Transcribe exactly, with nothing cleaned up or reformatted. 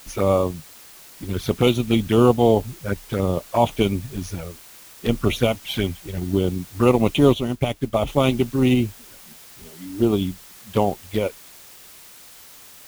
It's uh, you know, supposedly durable. That uh, often is an imperception. You know, when brittle materials are impacted by flying debris, you know, you really don't get